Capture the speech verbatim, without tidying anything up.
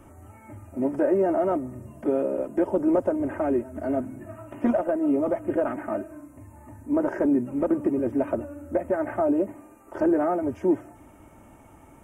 مبدئيا انا باخذ المثل من حالي، يعني انا كل اغانيه ما بحكي غير عن حالي، ما دخلني ما بنتمي لاجل حدا، بحكي عن حالي بخلي العالم تشوف